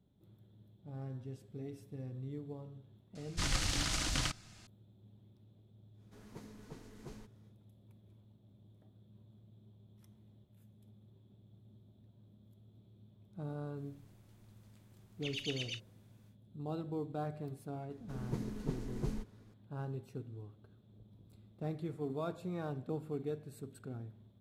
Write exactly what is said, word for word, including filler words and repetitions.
and just place the new one in. And place the motherboard back inside and the cable, and it should work. Thank you for watching, and don't forget to subscribe.